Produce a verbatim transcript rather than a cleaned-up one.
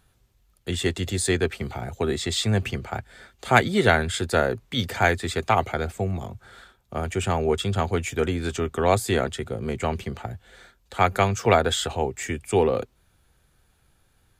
一些 D T C 的品牌或者一些新的品牌，它依然是在避开这些大牌的锋芒。呃，就像我经常会举的例子，就是 Glossier 这个美妆品牌，它刚出来的时候去做了